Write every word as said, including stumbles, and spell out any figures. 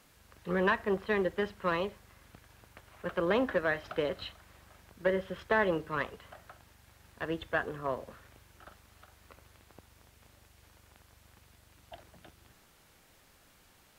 And we're not concerned at this point with the length of our stitch, but it's the starting point of each buttonhole.